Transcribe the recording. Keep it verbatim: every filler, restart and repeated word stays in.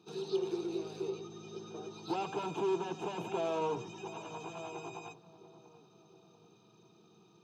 Welcome to the Tesco.